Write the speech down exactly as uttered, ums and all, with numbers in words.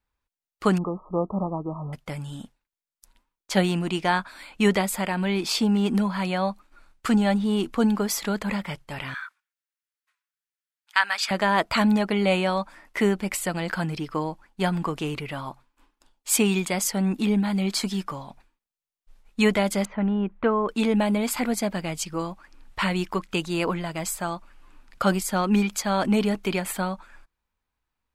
본 곳으로 돌아가게 하였더니 저희 무리가 유다 사람을 심히 노하여 분연히 본 곳으로 돌아갔더라. 아마샤가 담력을 내어 그 백성을 거느리고 염곡에 이르러 세일 자손 일만을 죽이고 유다 자손이 또 일만을 사로잡아 가지고 바위 꼭대기에 올라가서 거기서 밀쳐 내려뜨려서